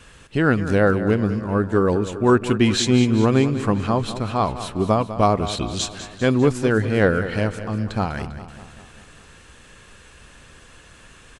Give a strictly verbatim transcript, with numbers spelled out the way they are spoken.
Here and there women or girls were to be seen running from house to house without bodices and with their hair half untied.